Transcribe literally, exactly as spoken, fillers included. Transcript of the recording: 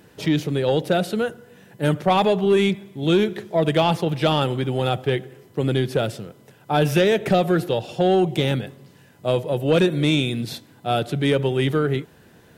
choose from the Old Testament, and probably Luke or the Gospel of John will be the one I picked from the New Testament. Isaiah covers the whole gamut of, of what it means uh, to be a believer. He,